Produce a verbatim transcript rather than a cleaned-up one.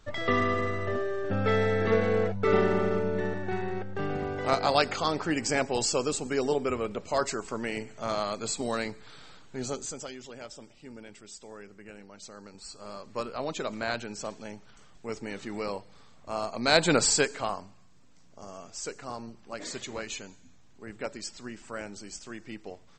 I like concrete examples, so this will be a little bit of a departure for me uh, this morning, because since I usually have some human interest story at the beginning of my sermons. Uh, but I want you to imagine something with me, if you will. Uh, imagine a sitcom, uh, sitcom-like situation where you've got these three friends, these three people.